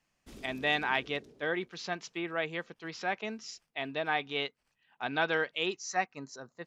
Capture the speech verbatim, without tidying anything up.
and then I get thirty percent speed right here for three seconds, and then I get another eight seconds of